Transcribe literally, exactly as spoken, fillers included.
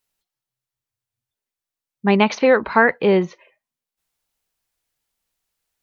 My next favorite part is